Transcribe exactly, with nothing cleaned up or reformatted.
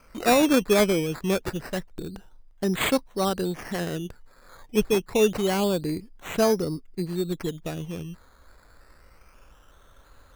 The elder brother was much affected, and shook Robin's hand with a cordiality seldom exhibited by him.